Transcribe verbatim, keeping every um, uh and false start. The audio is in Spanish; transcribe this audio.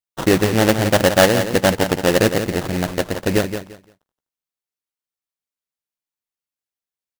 Si ellos no dejan de retar, yo tampoco podré, porque son más que yo.